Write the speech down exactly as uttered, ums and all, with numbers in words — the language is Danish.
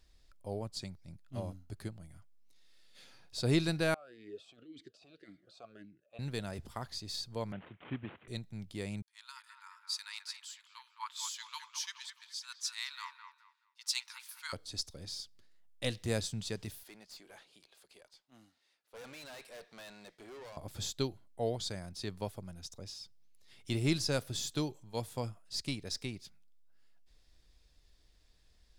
overtænkning mm. og bekymringer. Så hele den der øh, psykologiske tilgang, som man anvender i praksis, hvor man typisk enten giver en piller eller sender en til en psykolog, hvor psykologen typisk vil sidde og tale om de ting, der har ført til stress. Alt det her synes jeg definitivt er helt forkert. Mm. For jeg mener ikke, at man behøver at forstå årsagerne til, hvorfor man er stress. I det hele taget at forstå, hvorfor sket er sket.